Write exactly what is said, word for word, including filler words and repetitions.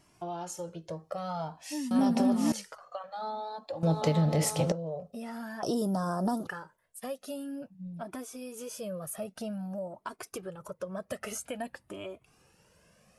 川遊びとか、うんまあどっちかかなと思ってるんですけど。いやー、いいな。なんか、最近、うん、私自身は最近もうアクティブなこと全くしてなくて、